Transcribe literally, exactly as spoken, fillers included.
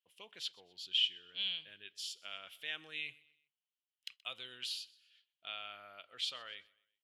focus goals this year, and, mm. and it's uh, family, others, uh, or sorry,